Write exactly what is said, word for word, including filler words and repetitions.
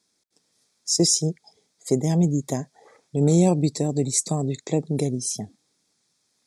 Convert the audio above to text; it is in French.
Ceci fait d'Hermedita le meilleur buteur de l'histoire du club galicien.